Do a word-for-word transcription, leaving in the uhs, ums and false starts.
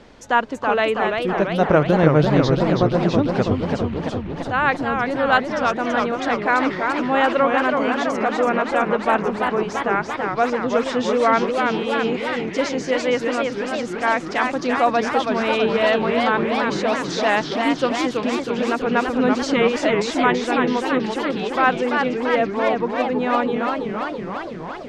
Starty kolejne. Czyli tak naprawdę najważniejsze to chyba ta dziesiątka. Tak, no od wielu lat coś tam na nią czekam. Moja droga na te igrzyska była naprawdę bardzo wyboista. Bardzo dużo przeżyłam i cieszę się, że jestem na tych igrzyskach. Chciałam podziękować też mojej, mojej mamie, mojej siostrze, kibicom wszystkim, którzy na, na pewno dzisiaj trzymali za mnie mocno kciuki. Bardzo im dziękuję, bo, bo gdyby nie oni, no